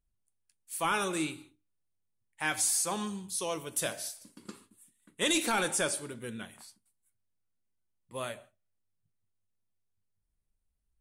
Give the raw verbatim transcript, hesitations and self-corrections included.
finally have some sort of a test. Any kind of test would have been nice. But